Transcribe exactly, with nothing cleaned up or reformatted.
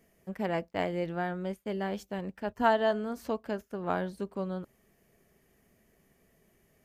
karakterleri var. Mesela işte hani Katara'nın Soka'sı var. Zuko'nun